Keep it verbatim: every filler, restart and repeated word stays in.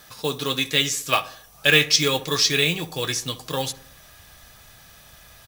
Od roditeljstva. Reč je o proširenju korisnog prostora.